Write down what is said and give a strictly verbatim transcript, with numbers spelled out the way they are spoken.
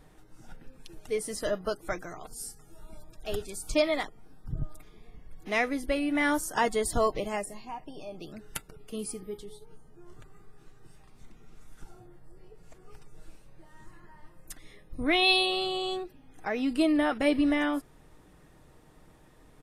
This is a book for girls, ages ten and up. Nervous baby mouse. I just hope it has a happy ending. Can you see the pictures? Ring! Are you getting up, baby mouse?